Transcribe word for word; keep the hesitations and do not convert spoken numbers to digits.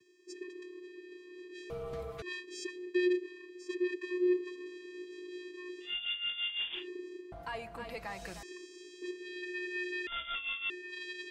आई कुठे काय कर